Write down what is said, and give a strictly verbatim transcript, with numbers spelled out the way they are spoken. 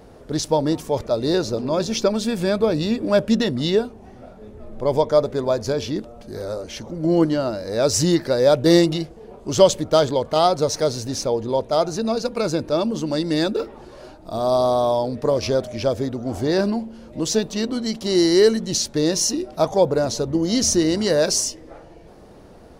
principalmente Fortaleza, nós estamos vivendo aí uma epidemia provocada pelo Aedes aegypti, é a chikungunya, é a zika, é a dengue, os hospitais lotados, as casas de saúde lotadas, e nós apresentamos uma emenda a um projeto que já veio do governo, no sentido de que ele dispense a cobrança do I C M S